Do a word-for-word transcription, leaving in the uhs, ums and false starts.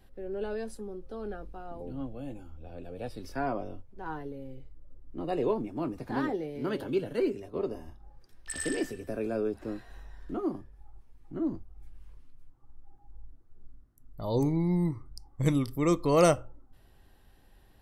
Pero no la veo hace un montón a Pau. No, bueno, la, la verás el sábado. Dale. No, dale vos, mi amor, me estás cambiando. Dale. No me cambié la regla, gorda. Hace meses que está arreglado esto. No, no. Au, el puro Cora.